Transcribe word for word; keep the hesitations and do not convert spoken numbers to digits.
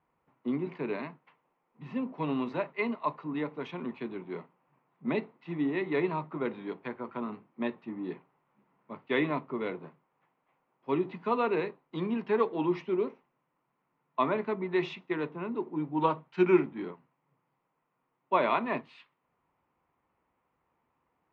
İngiltere bizim konumuza en akıllı yaklaşan ülkedir diyor. Met T V'ye yayın hakkı verdi diyor, P K K'nın Met T V'ye. Bak, yayın hakkı verdi. Politikaları İngiltere oluşturur, Amerika Birleşik Devletleri'ne de uygulattırır diyor. Bayağı net.